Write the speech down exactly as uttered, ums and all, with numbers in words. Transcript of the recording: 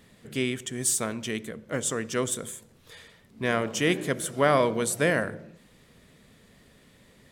gave to his son Jacob, uh, sorry, Joseph. Now Jacob's well was there.